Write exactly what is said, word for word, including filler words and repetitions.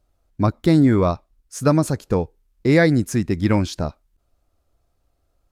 真剣佑は菅田将暉と エーアイ について議論した。